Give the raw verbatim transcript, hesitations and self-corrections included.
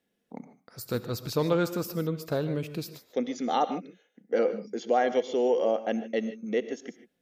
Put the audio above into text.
Hast du etwas Besonderes, das du mit uns teilen möchtest? Von diesem Abend, äh, es war einfach so äh, ein, ein nettes Gefühl.